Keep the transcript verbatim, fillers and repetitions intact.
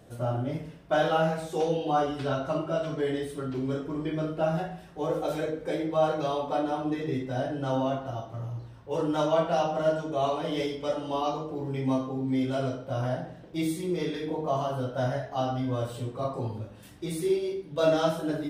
में पहला है सोममाई जाखम का, जो बेणेश्वर डूंगरपुर में बनता है। और अगर कई बार गांव का नाम दे देता है नवा टापरा, और नवा टापरा जो गांव है यहीं पर माघ पूर्णिमा को मेला लगता है। इसी मेले को कहा जाता है आदिवासियों का कुंभ। इसी बनास नदी